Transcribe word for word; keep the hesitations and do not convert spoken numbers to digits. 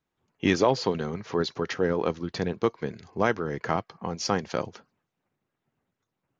He is also known for his portrayal of Lieutenant Bookman, library cop on Seinfeld.